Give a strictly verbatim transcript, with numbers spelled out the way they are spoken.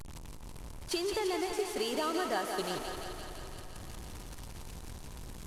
చింతలనచి శ్రీరామదాసుని